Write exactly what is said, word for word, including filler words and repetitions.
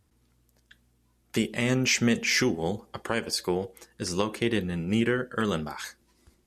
The Anne Schmidt Schule, a private school, is located in Nieder-Erlenbach.